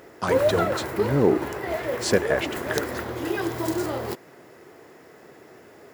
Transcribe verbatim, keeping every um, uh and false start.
I don't know, said Ashton-Kirk.